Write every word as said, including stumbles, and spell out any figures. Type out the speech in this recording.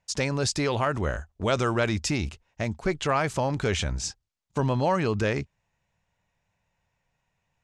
stainless steel hardware, weather-ready teak, and quick-dry foam cushions. For Memorial Day,